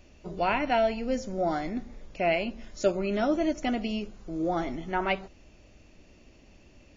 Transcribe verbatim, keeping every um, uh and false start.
Y value is one, okay? So we know that it's going to be one. Now my